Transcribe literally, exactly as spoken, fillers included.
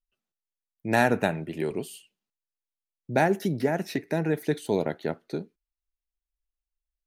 Nereden biliyoruz? Belki gerçekten refleks olarak yaptı.